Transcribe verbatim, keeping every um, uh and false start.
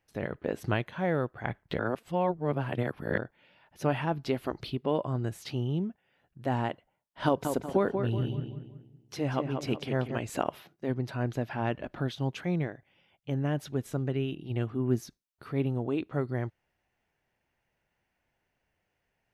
therapist, my chiropractor, a full provider. So I have different people on this team that help, help support, support me, me to help to me help take care of care. myself. There have been times I've had a personal trainer, and that's with somebody, you know, who was creating a weight program.